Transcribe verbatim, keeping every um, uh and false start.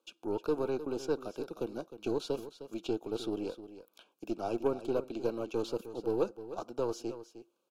බ්‍රෝකර්වරයෙකු ලෙස කටයුතු කරන ජෝසප් විජේකුලසූරිය. ඉතින් ආයුබෝවන් කියලා පිළිගන්නවා ජෝසප් ඔබව අද දවසේ